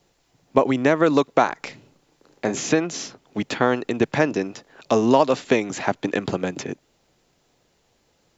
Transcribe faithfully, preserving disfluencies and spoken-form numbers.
But we never look back. And since we turned independent, a lot of things have been implemented.